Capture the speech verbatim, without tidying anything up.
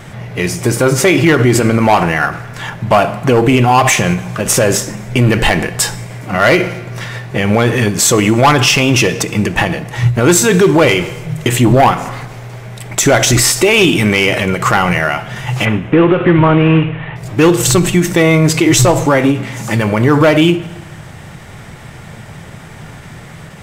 is, this doesn't say it here because I'm in the modern era, but there will be an option that says independent, all right? And when, so you want to change it to independent. Now this is a good way, if you want, to actually stay in the, in the Crown era and build up your money, build some few things, get yourself ready, and then when you're ready,